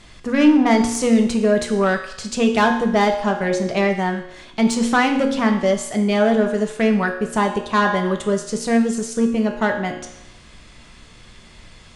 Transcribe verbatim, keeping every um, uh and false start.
Thring meant soon to go to work, to take out the bed covers and air them, and to find the canvas and nail it over the framework beside the cabin which was to serve as a sleeping apartment.